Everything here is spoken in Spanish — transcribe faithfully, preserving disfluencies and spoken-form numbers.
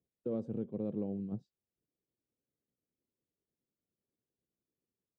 te va a hacer recordarlo aún más.